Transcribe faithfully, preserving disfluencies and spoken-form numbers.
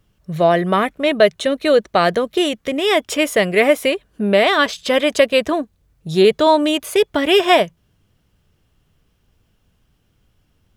Walmart में बच्चों के उत्पादों के इतने अच्छे संग्रह से मैं आश्चर्यचकित हूँ। ये तो उम्मीद से परे है!